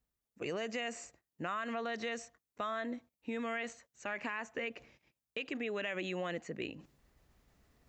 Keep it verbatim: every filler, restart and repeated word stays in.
religious, non-religious, fun, humorous, sarcastic. It can be whatever you want it to be.